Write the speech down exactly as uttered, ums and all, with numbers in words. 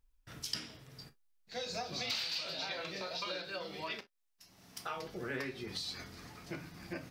Because that means outrageous.